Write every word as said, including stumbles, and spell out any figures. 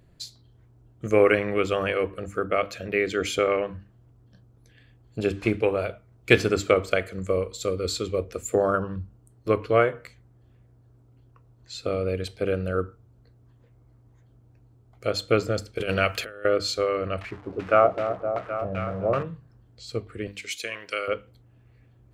voting was only open for about ten days or so. And just people that get to this website can vote. So this is what the form looked like. So they just put in their best business, put in Aptera, so enough people did that, that, that, that, that, one. So pretty interesting that